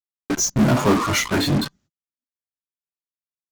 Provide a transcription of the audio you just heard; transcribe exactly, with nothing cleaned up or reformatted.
erfolgversprechend.